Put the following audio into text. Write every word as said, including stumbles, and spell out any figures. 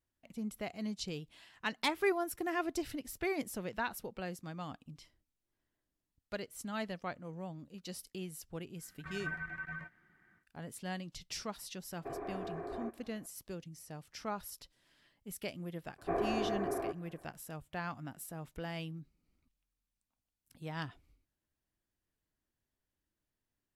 into their energy, and everyone's going to have a different experience of it. That's what blows my mind. But it's neither right nor wrong. It just is what it is for you. And it's learning to trust yourself. It's building confidence. It's building self-trust. It's getting rid of that confusion. It's getting rid of that self-doubt and that self-blame. Yeah.